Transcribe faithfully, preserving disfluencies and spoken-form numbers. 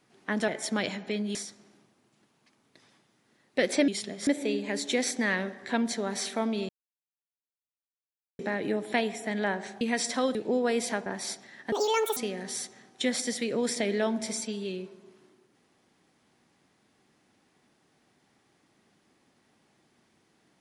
and it might have been used. But Timothy has just now come to us from you about your faith and love. He has told you always have us and you long to see us, just as we also long to see you.